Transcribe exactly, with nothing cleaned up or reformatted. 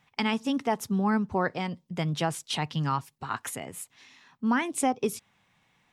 And I think that's more important than just checking off boxes. Mindset is